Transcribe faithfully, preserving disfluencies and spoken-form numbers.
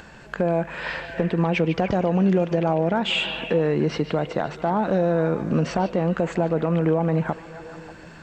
Că pentru majoritatea românilor de la oraș e situația asta. În sate încă, slagă Domnului, oamenii